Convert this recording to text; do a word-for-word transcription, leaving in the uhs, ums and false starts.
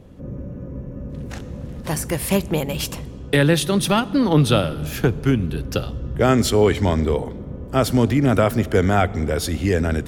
Das gefällt mir nicht. Er lässt uns warten, unser Verbündeter. Ganz ruhig, Mondo. Asmodina darf nicht bemerken, dass Sie hier in eine